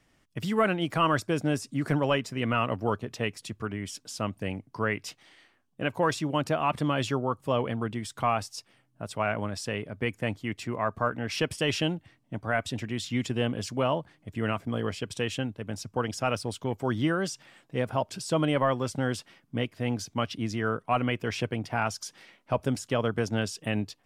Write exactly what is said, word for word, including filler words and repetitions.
If you run an e-commerce business, you can relate to the amount of work it takes to produce something great. And of course, you want to optimize your workflow and reduce costs. That's why I want to say a big thank you to our partner, ShipStation, and perhaps introduce you to them as well. If you are not familiar with ShipStation, they've been supporting Side Hustle School for years. They have helped so many of our listeners make things much easier, automate their shipping tasks, help them scale their business, and